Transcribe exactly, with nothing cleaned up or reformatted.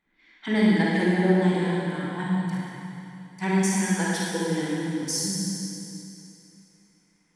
하나님과 변론하려 하나 합니다. 다른 사람과 기쁨을 나누는 것은